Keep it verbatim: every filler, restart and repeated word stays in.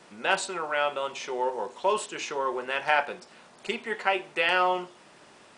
messing around on shore or close to shore when that happens. Keep your kite down